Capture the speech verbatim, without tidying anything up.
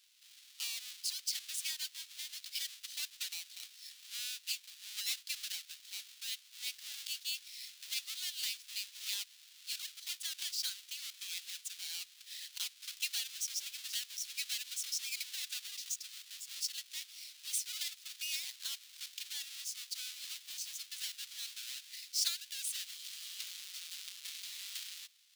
जो छब्बीस ग्यारह को वो वो तो खैर बहुत बड़ा था, वो एक वॉर के बराबर था, बट मैं कहूँगी कि रेगुलर लाइफ में भी आप यू नो बहुत ज़्यादा शांति होती है हर जगह। आप आप खुद के बारे में सोचने के बजाय दूसरों के बारे में सोचने के लिए बहुत ज़्यादा इंटरेस्टेड होता है। सो मुझे लगता है पीसफुल लाइफ होती है, आप खुद के बारे में सोचो, यू नो अपनी चीज़ों पर ज़्यादा ध्यान दो और शांति से रहो।